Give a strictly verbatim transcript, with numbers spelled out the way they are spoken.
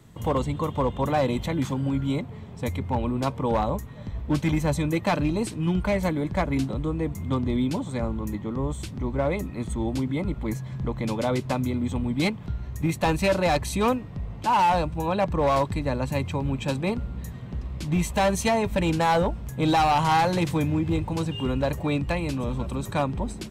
Foro se incorporó por la derecha, lo hizo muy bien, o sea que pongámosle un aprobado. Utilización de carriles, nunca le salió el carril donde, donde vimos, o sea, donde yo los yo grabé, estuvo muy bien, y pues lo que no grabé también lo hizo muy bien. Distancia de reacción, ah, pongámosle aprobado, que ya las ha hecho muchas veces. Distancia de frenado, en la bajada le fue muy bien, como se pudieron dar cuenta, y en los otros campos.